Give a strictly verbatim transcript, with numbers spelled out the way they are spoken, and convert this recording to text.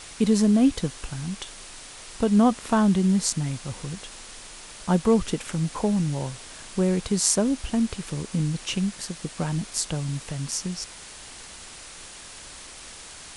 It is a native plant, but not found in this neighbourhood. I brought it from Cornwall, where it is so plentiful in the chinks of the granite stone fences.